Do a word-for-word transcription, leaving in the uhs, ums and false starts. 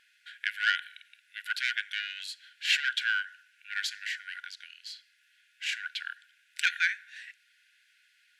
If we're, if we're talking goals, short term, what are some of Shoraka's goals? Short term. Okay.